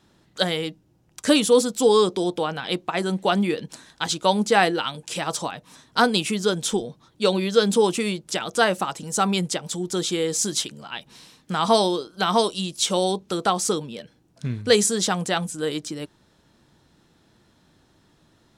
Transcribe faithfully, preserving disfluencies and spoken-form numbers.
诶。可以说是作恶多端啊！诶，白人官员还是讲这些人站出来啊，你去认错，勇于认错，去讲在法庭上面讲出这些事情来，然后然后以求得到赦免，嗯，类似像这样子的一个。